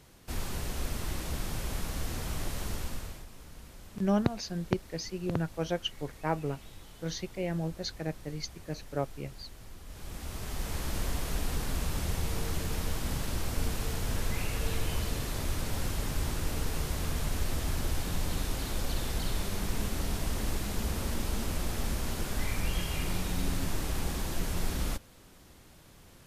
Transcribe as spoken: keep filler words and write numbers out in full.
No en el sentit que sigui una cosa exportable, però sí que hi ha moltes característiques pròpies.